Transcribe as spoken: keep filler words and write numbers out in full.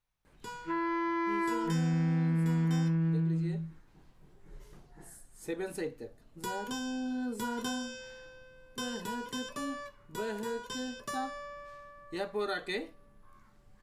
देख लीजिए seven side तक। जरा जरा बहकता बहकता यहाँ पर आके